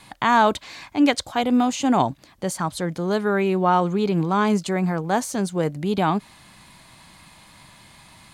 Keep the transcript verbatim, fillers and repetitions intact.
out and gets quite emotional. This helps her delivery while reading lines during her lessons with Bi-ryung.